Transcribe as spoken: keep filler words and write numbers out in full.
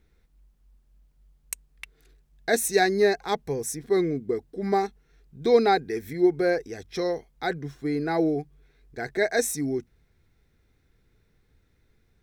Esia nye apel si ƒe ŋugbe kuma do na ɖeviwo be yeatsɔ aɖu ƒui na wo, gake esi wò